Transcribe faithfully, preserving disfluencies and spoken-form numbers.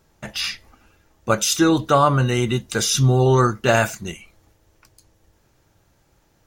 but still dominated the smaller Daphne.